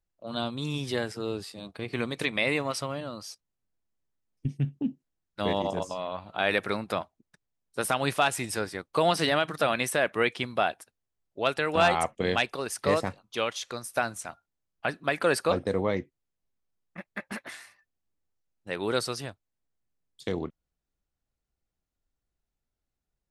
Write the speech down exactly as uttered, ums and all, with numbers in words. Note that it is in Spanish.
Una milla, socio. ¿Qué kilómetro y medio más o menos? No, Felices. a ver, le pregunto. Esta está muy fácil, socio. ¿Cómo se llama el protagonista de Breaking Bad? Walter White, Ah, pues, Michael Scott, esa, George Constanza. ¿Ah, ¿Michael Scott? Walter White, Seguro, socio. seguro.